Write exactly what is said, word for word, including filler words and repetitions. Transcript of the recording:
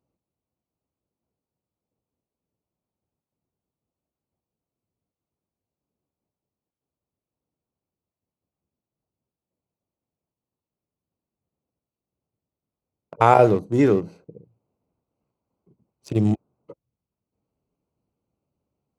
Ah, los Beatles. Sí, mm.